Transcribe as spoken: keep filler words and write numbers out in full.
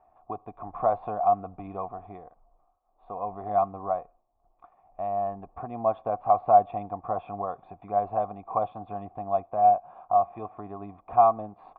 with the compressor on the beat over here. So over here on the right. And pretty much that's how sidechain compression works. If you guys have any questions or anything like that, uh, feel free to leave comments.